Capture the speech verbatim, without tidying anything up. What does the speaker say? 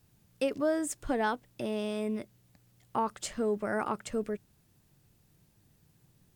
It was put up in October, October